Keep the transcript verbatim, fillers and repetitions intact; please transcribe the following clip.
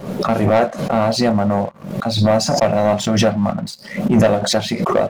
Arribat a Àsia Menor, es va separar dels seus germans i de l'exèrcit croat.